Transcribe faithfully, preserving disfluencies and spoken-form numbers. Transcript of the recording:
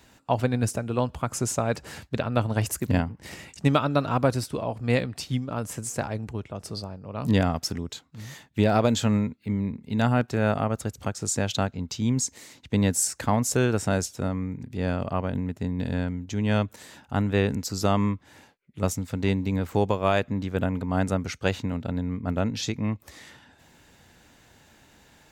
auch wenn ihr eine Standalone-Praxis seid, mit anderen Rechtsgebieten. Ja. Ich nehme an, dann arbeitest du auch mehr im Team, als jetzt der Eigenbrötler zu sein, oder? Ja, absolut. Mhm. Wir arbeiten schon im, innerhalb der Arbeitsrechtspraxis sehr stark in Teams. Ich bin jetzt Counsel, das heißt, ähm, wir arbeiten mit den ähm, Junior-Anwälten zusammen, lassen von denen Dinge vorbereiten, die wir dann gemeinsam besprechen und an den Mandanten schicken.